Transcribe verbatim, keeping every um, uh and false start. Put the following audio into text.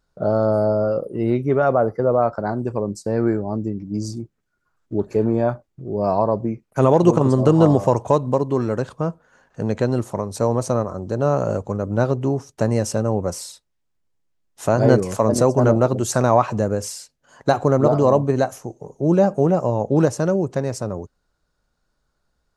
آه يجي بقى بعد كده بقى كان عندي فرنساوي وعندي انجليزي وكيمياء وعربي. انا برضو دول كان من ضمن بصراحة. المفارقات برضو اللي رخمة ان كان الفرنساوي مثلا عندنا آه، كنا بناخده في تانية ثانوي بس. فاحنا ايوه، في تانية الفرنساوي كنا ثانوي بناخده بس. سنة واحدة بس. لا كنا لا بناخده يا رب، لا في اولى اولى اه اولى ثانوي وتانية ثانوي.